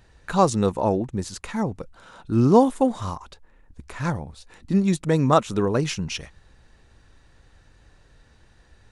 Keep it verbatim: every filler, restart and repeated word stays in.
cousin of old Missus Carroll, but lawful heart, the Carrolls didn't used to make much of the relationship.